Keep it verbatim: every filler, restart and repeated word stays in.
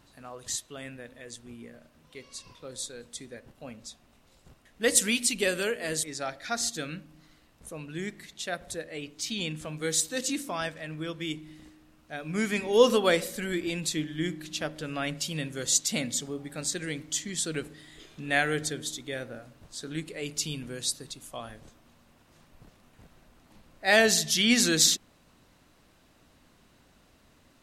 And I'll explain that as we uh, get closer to that point. Let's read together, as is our custom, from Luke chapter eighteen, from verse thirty-five, and we'll be uh, moving all the way through into Luke chapter nineteen and verse ten. So we'll be considering two sort of narratives together. So Luke eighteen, verse thirty-five. As Jesus